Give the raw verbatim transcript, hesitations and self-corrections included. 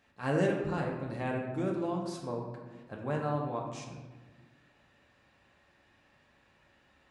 I lit a pipe and had a good long smoke and went on watching.